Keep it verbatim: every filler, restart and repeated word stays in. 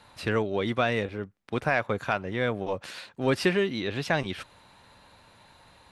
其实我一般也是不太会看的，因为我我其实也是像你说。